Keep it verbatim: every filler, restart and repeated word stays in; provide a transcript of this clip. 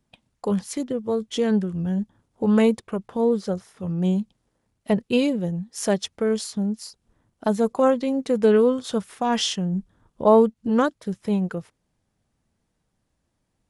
considerable gentlemen who made proposals for me, and even such persons as, according to the rules of fashion, ought not to think of